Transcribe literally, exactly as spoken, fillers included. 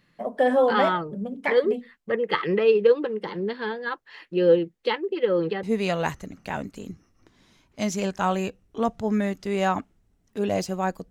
Ok hơn đấy, Ờ, đứng bên cạnh đứng đi. bên cạnh đi, đứng bên cạnh đó hả ngốc, vừa tránh cái đường cho. Hyvin on lähtenyt käyntiin. Ensi ilta oli loppumyyty ja yleisö vaikutti